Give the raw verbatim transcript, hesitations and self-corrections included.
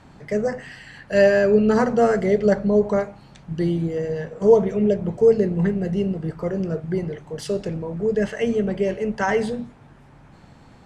كذا. آه والنهارده جايب لك موقع بي هو بيقوم لك بكل المهمة دي، انه بيقارن لك بين الكورسات الموجودة في اي مجال انت عايزه